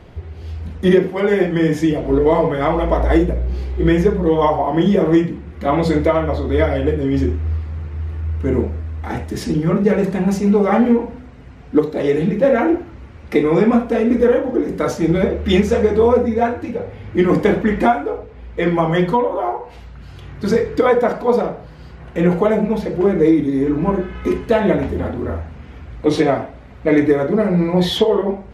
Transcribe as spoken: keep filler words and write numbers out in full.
Y después le, me decía, por lo bajo, me daba una patadita. Y me dice por lo bajo, a mí y a Rito, estábamos sentados en la azotea de él, y me dice, pero a este señor ya le están haciendo daño los talleres literarios. Que no dé más taller literario porque le está haciendo, piensa que todo es didáctica y nos está explicando en mamey colorado. Entonces, todas estas cosas en las cuales uno se puede reír, y el humor está en la literatura. O sea, la literatura no es solo